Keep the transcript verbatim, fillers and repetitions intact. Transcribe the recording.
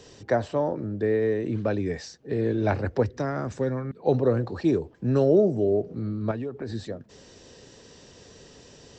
Caso de invalidez. Eh, las respuestas fueron hombros encogidos. No hubo mayor precisión.